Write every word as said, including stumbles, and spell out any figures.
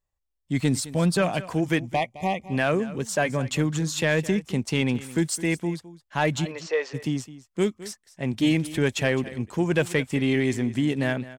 You can sponsor a COVID backpack now with Saigon Children's Charity containing food staples, hygiene necessities, books and games to a child in COVID-affected areas in Vietnam